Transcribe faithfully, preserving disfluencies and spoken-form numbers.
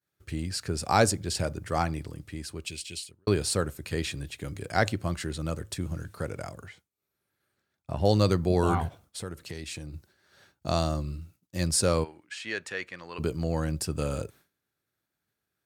piece, because Isaac just had the dry needling piece, which is just really a certification that you go and get. Acupuncture is another two hundred credit hours, a whole nother board wow. certification. Um, and so she had taken a little bit more into the